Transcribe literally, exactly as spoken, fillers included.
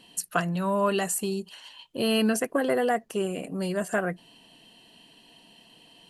español, así. Eh, no sé cuál era la que me ibas a recomendar.